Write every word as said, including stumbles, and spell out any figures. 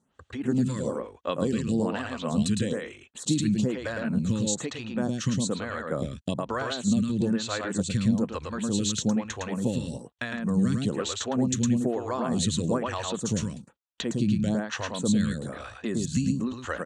Peter Navarro, available on Amazon today. Stephen K. Bannon calls Taking Back Trump's America a brass-knuckled insider's account of the merciless twenty twenty fall and miraculous twenty twenty-four rise of the White House of Trump. Taking Back Trump's America is the blueprint